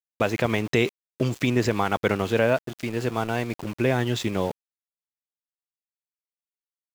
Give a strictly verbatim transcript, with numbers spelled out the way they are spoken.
básicamente un fin de semana, pero no será el fin de semana de mi cumpleaños, sino